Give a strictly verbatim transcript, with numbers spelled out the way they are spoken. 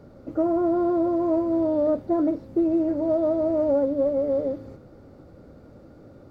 Gott, mi spіває,